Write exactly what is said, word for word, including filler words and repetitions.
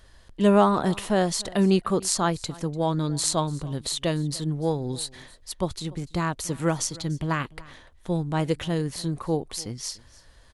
Laurent at first only caught sight of the wan ensemble of stones and walls, spotted with dabs of russet and black, formed by the clothes and corpses.